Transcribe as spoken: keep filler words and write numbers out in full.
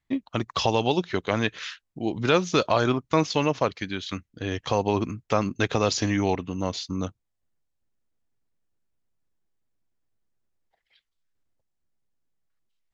Hani kalabalık yok. Hani bu biraz da ayrılıktan sonra fark ediyorsun. E, kalabalıktan ne kadar seni yorduğunu aslında.